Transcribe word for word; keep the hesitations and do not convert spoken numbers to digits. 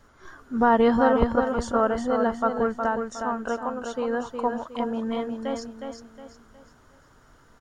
Varios de los profesores de la facultad son reconocidos como eminentes.